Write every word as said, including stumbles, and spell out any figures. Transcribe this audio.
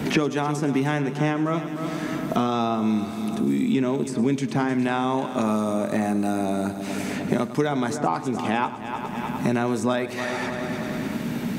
Joe Johnson behind the camera. Um, you know, it's the winter time now, uh, and uh, you know, I put on my stocking cap, and I was like,